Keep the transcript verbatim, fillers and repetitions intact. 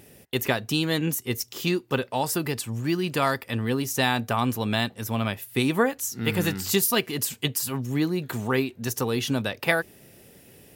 It's got demons. It's cute, but it also gets really dark and really sad. Dawn's Lament is one of my favorites because mm. it's just like it's it's a really great distillation of that character.